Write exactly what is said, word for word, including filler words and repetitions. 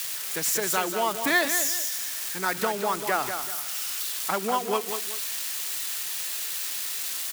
that says, I want this and I don't want God. I want what